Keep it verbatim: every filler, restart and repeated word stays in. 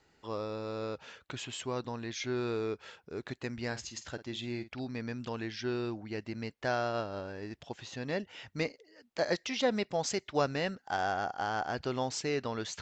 heu, que ce soit dans les jeux, heu que tu aimes bien, style stratégie et tout, mais même dans les jeux où il y a des méta, heu, professionnels. Mais tu as tu jamais pensé toi-même à à à te lancer dans le